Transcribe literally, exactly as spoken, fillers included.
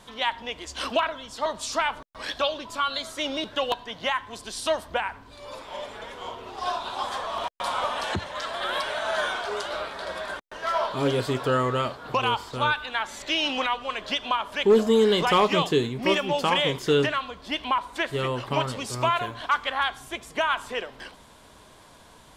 yak niggas. Why do these herbs travel? The only time they seen me throw up the yak was the surf battle. Oh, yes, he throwed up. But yes, I plot and I scheme when I want to get my victim. Who's the end they like, talking to? You supposed to be talking there, to. Then I'm gonna get my fifth. Yo, Once we spot okay. him, I could have six guys hit him.